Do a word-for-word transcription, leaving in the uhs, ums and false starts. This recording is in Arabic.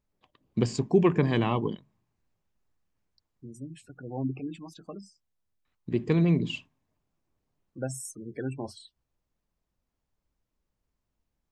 بس كوبر كان هيلعبه يعني. ازاي مش فاكر، هو ما بيتكلمش مصري خالص؟ بيتكلم انجلش. بس ما بيتكلمش مصري.